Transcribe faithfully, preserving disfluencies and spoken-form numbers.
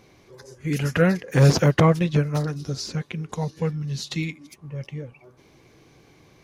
He returned as Attorney General in the second Copper Ministry in that year.